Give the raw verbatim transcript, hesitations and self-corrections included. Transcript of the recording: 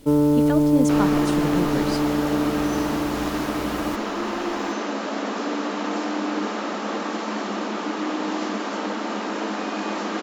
He felt in his pockets for the papers.